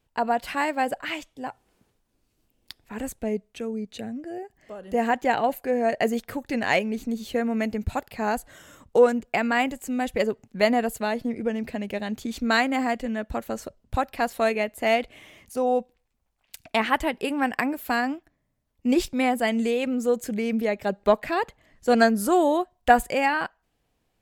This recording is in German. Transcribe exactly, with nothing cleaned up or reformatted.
Aber teilweise, ah, ich glaube, war das bei Joey Jungle? Boah, der hat ja aufgehört, also ich gucke den eigentlich nicht, ich höre im Moment den Podcast und er meinte zum Beispiel, also wenn er das war, ich übernehme keine Garantie, ich meine, er hatte in einer Pod- Podcast-Folge erzählt, so, er hat halt irgendwann angefangen, nicht mehr sein Leben so zu leben, wie er gerade Bock hat, sondern so, dass er